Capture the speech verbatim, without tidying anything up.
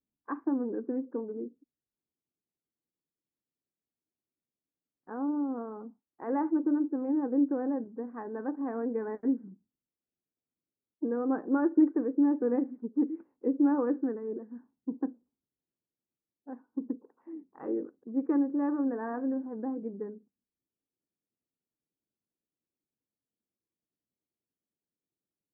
أحسن من أتوبيس كومبليت. آه. لا إحنا كنا مسميينها بنت ولد ح نبات حيوان جماد. اللي هو نا ناقص نكتب اسمها ثلاثي اسمها واسم العيلة. أيوه، دي كانت لعبة من الألعاب اللي باحبها جدًا.